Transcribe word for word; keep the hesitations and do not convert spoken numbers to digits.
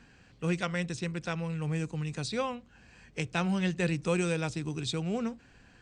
Lógicamente siempre estamos en los medios de comunicación, estamos en el territorio de la circunscripción uno,